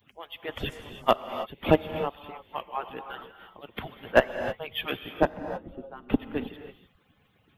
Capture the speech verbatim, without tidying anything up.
once you get to, uh, to place the obviously quite wide with it, I'm going to pause it there, make sure it's exactly as that can you please.